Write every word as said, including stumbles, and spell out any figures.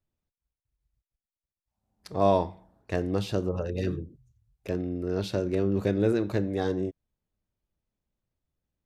اه كان مشهد جامد، كان مشهد جامد، وكان لازم كان يعني.